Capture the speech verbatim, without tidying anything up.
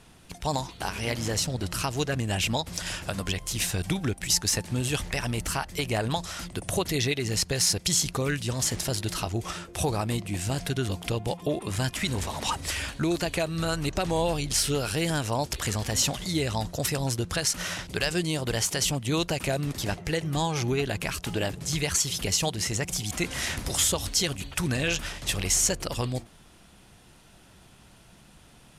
pendant la réalisation de travaux d'aménagement. Un objectif double puisque cette mesure permettra également de protéger les espèces piscicoles durant cette phase de travaux programmée du vingt-deux octobre au vingt-huit novembre. Le Hautacam n'est pas mort, il se réinvente. Présentation hier en conférence de presse de l'avenir de la station du Hautacam qui va pleinement jouer la carte de la diversification de ses activités pour sortir du tout neige sur les sept remontées.